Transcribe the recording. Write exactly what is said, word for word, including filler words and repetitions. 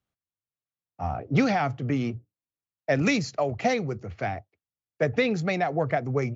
Uh, you have to be at least okay with the fact that things may not work out the way